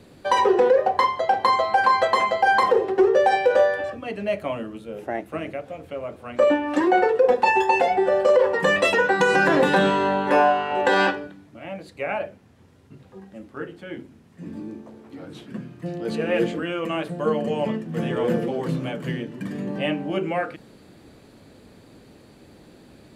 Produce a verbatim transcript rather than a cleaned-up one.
Who made the neck on here? Was uh, Frank. Frank. I thought it felt like Frank. Man, it's got it. And pretty too. Nice. Yeah, that's real nice burl walnut for there on the floors from that period. And wood market.